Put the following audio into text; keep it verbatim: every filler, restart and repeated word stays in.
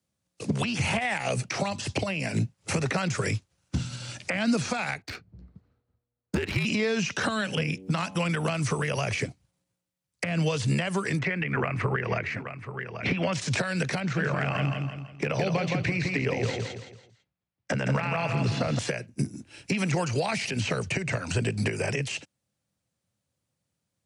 we have Trump's plan for the country and the fact that he is currently not going to run for re-election and was never intending to run for re-election. Run for re-election. He wants to turn the country around, get a whole bunch of peace deals, and then ride off in the sunset. Even George Washington served two terms and didn't do that. It's